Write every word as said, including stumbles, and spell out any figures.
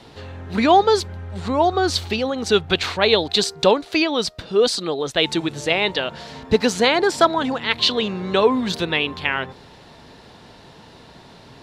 Ryoma's Ryoma's feelings of betrayal just don't feel as personal as they do with Xander, because Xander's someone who actually knows the main character.